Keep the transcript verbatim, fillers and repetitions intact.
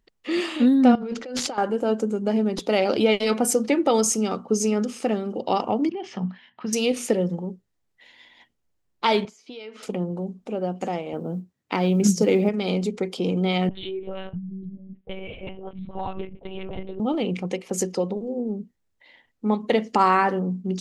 Tava Hum. muito cansada, tava tentando dar remédio pra ela. E aí eu passei um tempão assim, ó, cozinhando frango. Ó, a humilhação. Cozinhei frango. Aí desfiei o frango pra dar pra ela. Aí misturei o remédio, porque, né, a Dília, é, ela come tem remédio no rolê. Então tem que fazer todo um, um preparo